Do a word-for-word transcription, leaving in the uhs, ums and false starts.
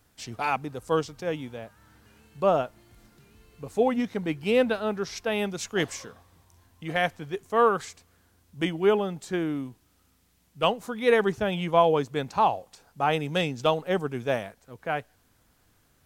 Shoot, I'll be the first to tell you that. But before you can begin to understand the Scripture, you have to th- first be willing to, don't forget everything you've always been taught by any means. Don't ever do that, okay?